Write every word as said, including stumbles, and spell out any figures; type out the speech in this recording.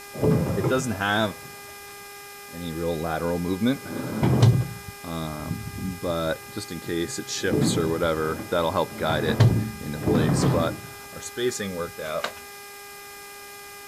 it doesn't have any real lateral movement, um, but just in case it shifts or whatever, that'll help guide it into place. But our spacing worked out